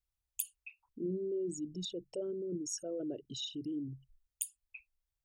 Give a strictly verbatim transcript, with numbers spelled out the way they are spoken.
Nne zidisha tano ni sawa na ishirini.